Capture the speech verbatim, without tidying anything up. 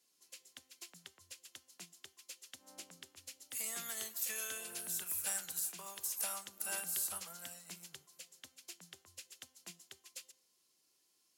Images of endless walks down that summer lane.